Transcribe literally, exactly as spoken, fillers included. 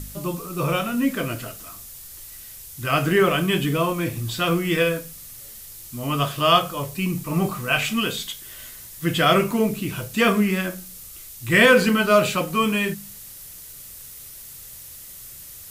दोहराना नहीं करना चाहता। दादरी और अन्य जगहों में हिंसा हुई है। मोहम्मद अखलाक और तीन प्रमुख रैशनलिस्ट विचारकों की हत्या हुई है। गैर जिम्मेदार शब्दों ने